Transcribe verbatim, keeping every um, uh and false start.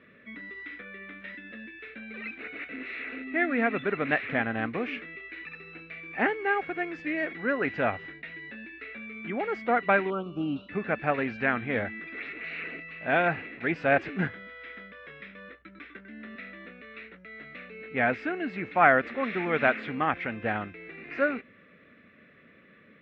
Here we have a bit of a Met Cannon ambush. And now for things to get really tough. You want to start by luring the Puka Pellies down here. Uh, reset. Yeah, as soon as you fire, it's going to lure that Sumatran down. So,